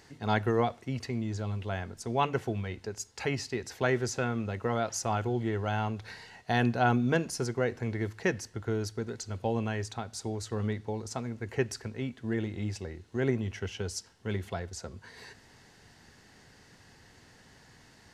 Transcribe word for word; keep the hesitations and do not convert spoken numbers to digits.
and I grew up eating New Zealand lamb. It's a wonderful meat. It's tasty, it's flavoursome, they grow outside all year round. And um, mince is a great thing to give kids because whether it's in a bolognese type sauce or a meatball, it's something that the kids can eat really easily, really nutritious, really flavoursome.